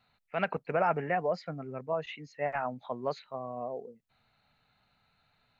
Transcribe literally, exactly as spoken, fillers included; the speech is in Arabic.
فانا كنت بلعب اللعبه اصلا ال اربعة وعشرين ساعه ومخلصها و...